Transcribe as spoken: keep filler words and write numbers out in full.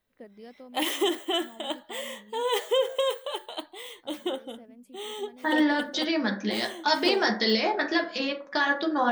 कर दिया तो मैं नॉर्मली कार लूंगी। सेवन सीटर मैंने लग्जरी मत ले, अभी मत ले, मतलब एक कार तो